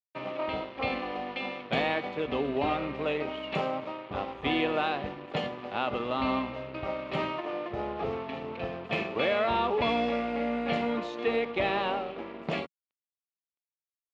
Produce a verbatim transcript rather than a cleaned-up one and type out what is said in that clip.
back to the one place I feel like I belong, where I won't stick out